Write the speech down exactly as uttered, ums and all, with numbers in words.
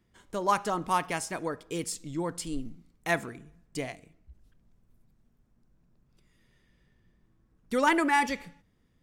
The Locked On Podcast Network, it's your team every day. The Orlando Magic